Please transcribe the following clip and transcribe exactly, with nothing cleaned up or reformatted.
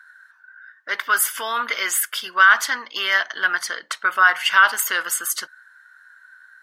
It was formed as Keewatin Air Limited to provide charter services to